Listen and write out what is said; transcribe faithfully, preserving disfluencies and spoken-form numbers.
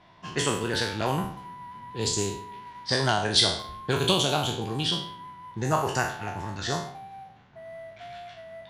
Esto lo podría hacer la ONU, este, ser una revisión, pero que todos hagamos el compromiso de no apostar a la confrontación